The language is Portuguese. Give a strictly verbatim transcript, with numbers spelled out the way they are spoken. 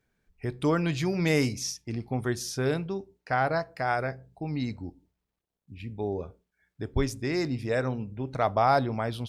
Retorno de um mês, ele conversando cara a cara comigo, de boa. Depois dele vieram do trabalho mais uns